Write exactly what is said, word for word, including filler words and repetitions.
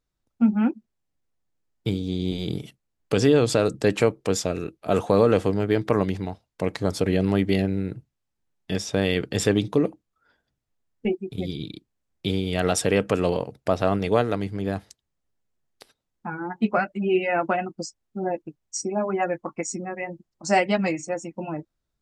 Ujú. Y pues sí, o sea, de hecho, pues al, al juego le fue muy bien por lo mismo, porque construyeron muy bien ese, ese vínculo Sí, sí, sí. y, y a la serie pues lo pasaron igual, la misma idea. Ah, y, cua- y eh, bueno, pues la- sí la voy a ver porque sí me habían, o sea, ella me decía así como él.